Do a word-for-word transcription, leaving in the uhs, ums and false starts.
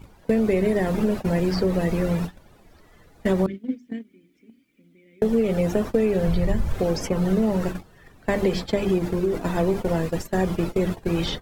Kw'embeerera mbu n'okumaliza obali omwo. Na bw'alina sabbiiti embeera y'obwire neeza kweyonjera kw'osya munonga kandi ekikyahaiguru aha lw'okubanza sabbiiti erikwija.